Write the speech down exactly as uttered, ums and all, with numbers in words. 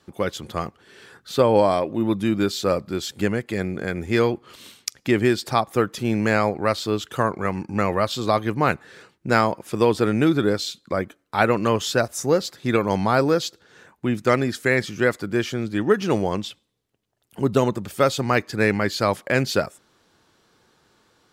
quite some time. So uh, we will do this uh, this gimmick, and, and he'll give his top thirteen male wrestlers, current male wrestlers. I'll give mine. Now, for those that are new to this, like, I don't know Seth's list. He don't know my list. We've done these fantasy draft editions. The original ones were done with the Professor Mike today, myself, and Seth.